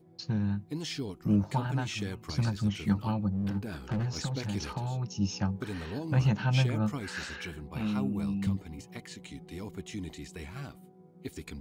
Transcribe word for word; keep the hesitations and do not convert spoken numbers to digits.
是五花那种，是那种雪花纹的，反正烧起来超级香。而且它那个，嗯。